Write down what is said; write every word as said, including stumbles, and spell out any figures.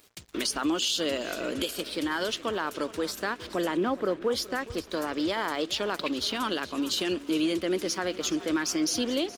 Estamos eh, decepcionados con la propuesta, con la no propuesta que todavía ha hecho la Comisión. La Comisión evidentemente sabe que es un tema sensible.